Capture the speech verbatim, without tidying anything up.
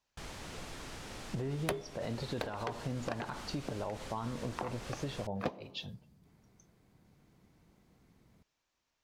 Williams beendete daraufhin seine aktive Laufbahn und wurde Versicherungsagent.